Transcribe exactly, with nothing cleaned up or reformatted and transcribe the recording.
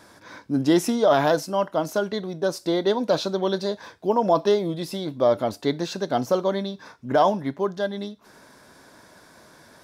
JC has not consulted with the state, এবং তার সাথে বলেছে কোনো মতে ইউজিসি বা স্টেটদের সাথে কনসাল্ট করেনি, গ্রাউন্ড রিপোর্ট জানেনি।